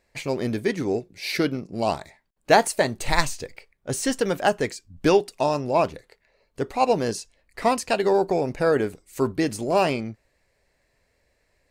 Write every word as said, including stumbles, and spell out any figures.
rational individual shouldn't lie. That's fantastic. A system of ethics built on logic. The problem is, Kant's categorical imperative forbids lying